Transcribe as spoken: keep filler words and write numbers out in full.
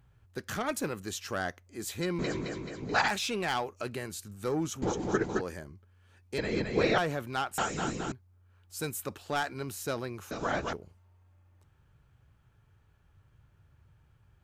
The content of this track is him, him, him, him lashing out against those who are critical of him in a, in a way I have not seen since the platinum-selling Fragile.